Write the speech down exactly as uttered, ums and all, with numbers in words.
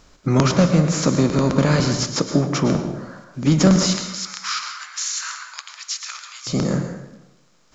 Można więc sobie wyobrazić, co uczuł, widząc się zmuszonym sam odbyć te odwiedziny.